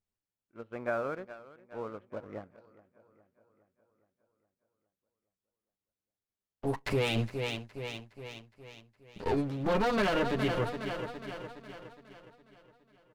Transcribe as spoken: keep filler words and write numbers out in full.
¿Los Vengadores o los Guardianes? Ok. Vuelvo a repetir.